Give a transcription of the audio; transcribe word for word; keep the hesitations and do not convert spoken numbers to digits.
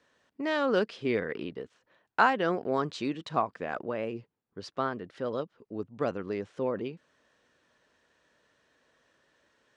Now look here, Edith. I don't want you to talk that way, responded Philip with brotherly authority.